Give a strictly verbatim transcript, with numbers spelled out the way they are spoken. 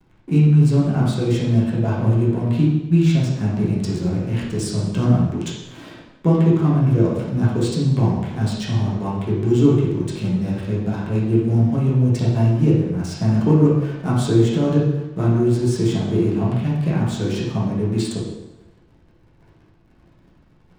این میزان افزایش نرخ بهایی بانکی بیش از حد انتظار اقتصاددانان بود. بانک کامنولث نخستین بانک از چهار بانک بزرگی بود که نرخ بهره وام‌های متغیر مسکن خود را افزایش داد و روز سه‌شنبه اعلام کرد که افزایش کامل بیست